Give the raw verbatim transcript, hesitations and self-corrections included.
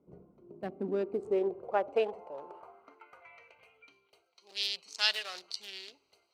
that the work is then quite tentative. We decided on two